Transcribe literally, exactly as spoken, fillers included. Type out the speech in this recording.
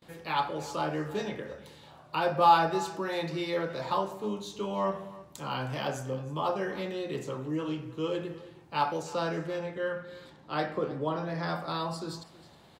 apple cider vinegar. I buy this brand here at the health food store. Uh, it has the mother in it. It's a really good apple cider vinegar. I put one and a half ounces